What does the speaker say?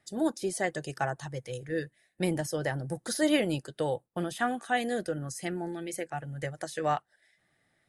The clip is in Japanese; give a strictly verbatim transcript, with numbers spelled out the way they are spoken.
もう小さい時から食べている麺だそうで、あのボックスリールに行くとこの上海ヌードルの専門の店があるので、私は